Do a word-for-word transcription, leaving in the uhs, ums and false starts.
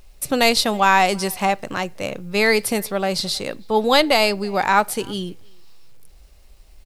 explanation why it just happened like that. Very tense relationship. But one day we were out to eat,